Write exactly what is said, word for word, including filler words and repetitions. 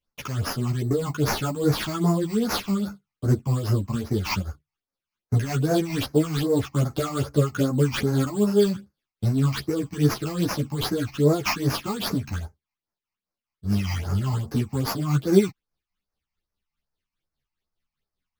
Ребенка с собой с самого детства, предположил профессор. Годами использовал в кварталах только обычные розы и не успел перестроиться после активации источника? Не, ну ты посмотри.